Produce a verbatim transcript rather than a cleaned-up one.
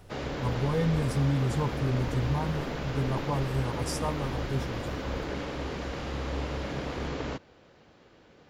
La Boemia seguì le sorti della Germania, della quale era vassalla da decenni.